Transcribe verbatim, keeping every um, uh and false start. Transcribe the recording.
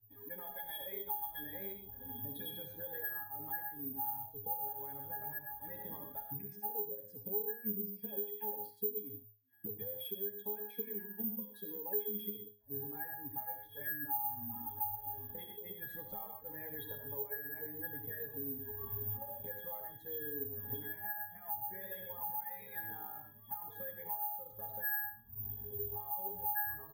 you're not going to eat, I'm not going to eat. And she was just really uh, amazing uh, supporter that way, and I've never had anything like that. This other great supporter is his coach, Alex Tui. The pair share a tight trainer and boxer relationship. He's an amazing coach, and um, he, he just looks after me every step of the way. You know, he really cares and gets right into, you know, how, how I'm feeling, what I'm weighing, and uh, how I'm sleeping, all that sort of stuff. So, you know, I wouldn't want anyone else